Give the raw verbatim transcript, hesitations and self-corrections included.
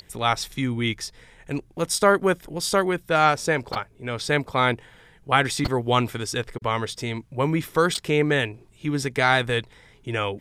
the last few weeks. And let's start with we'll start with uh, Sam Klein. You know, Sam Klein, wide receiver one for this Ithaca Bombers team. When we first came in, he was a guy that, you know,